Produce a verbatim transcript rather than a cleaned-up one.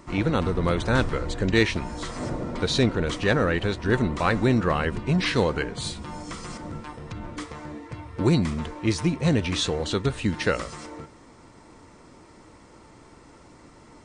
even under the most adverse conditions. The synchronous generators driven by WindDrive ensure this. Wind is the energy source of the future.